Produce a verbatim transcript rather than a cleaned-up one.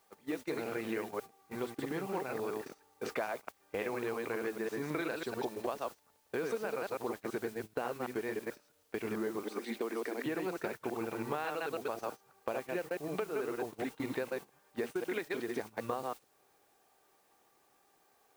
¿Sabías que en el Rey León, en los primeros borradores, Skag era un león rebelde sin relación con Mufasa? Esa es la razón por la que se venden tan diferentes. Pero luego los escritores cambiaron a Skag como la hermana de Mufasa para crear un verdadero conflicto interno y hacer que la historia sea más